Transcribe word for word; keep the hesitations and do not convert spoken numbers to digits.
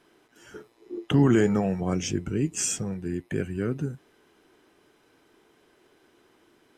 Tous les nombres algébriques sont des périodes.